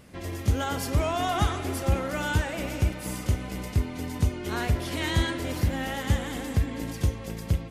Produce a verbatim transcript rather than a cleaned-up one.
Lost wrongs or rights, I can't defend.